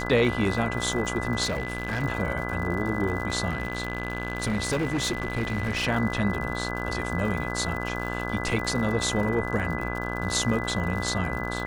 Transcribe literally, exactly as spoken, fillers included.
Today he is out of sorts with himself and her and all the world besides. So instead of reciprocating her sham tenderness, as if knowing it such, he takes another swallow of brandy and smokes on in silence.